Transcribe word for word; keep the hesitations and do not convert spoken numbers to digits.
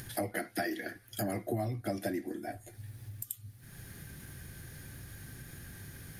el captaire, amb el qual cal tenir bondat.